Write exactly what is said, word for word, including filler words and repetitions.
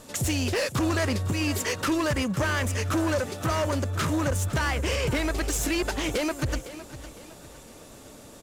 Cooler in beats, cooler in rhymes, cooler flow and the cooler style. Aim it with the sleep, aim it with the